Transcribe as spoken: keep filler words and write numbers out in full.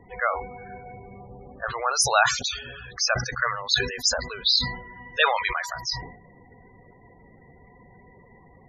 Go. Everyone has left, except the criminals who they've set loose. They won't be my friends.